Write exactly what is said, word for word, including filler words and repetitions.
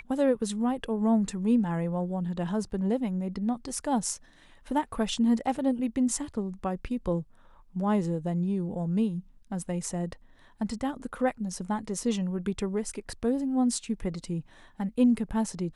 Whether it was right or wrong to remarry while one had a husband living they did not discuss, for that question had evidently been settled by people, wiser than you or me, as they said, and to doubt the correctness of that decision would be to risk exposing one's stupidity and incapacity